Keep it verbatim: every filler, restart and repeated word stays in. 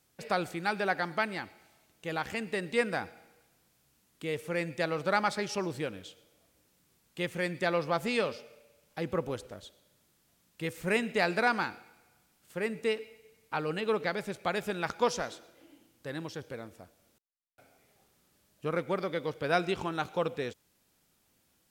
hasta el final de la campaña, que la gente entienda que frente a los dramas hay soluciones, que frente a los vacíos hay propuestas, que frente al drama, frente a lo negro que a veces parecen las cosas, tenemos esperanza. Yo recuerdo que Cospedal dijo en las Cortes: